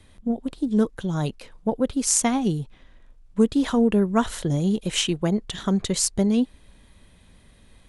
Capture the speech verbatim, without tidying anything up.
What would he look like? What would he say? Would he hold her roughly if she went to Hunter Spinney?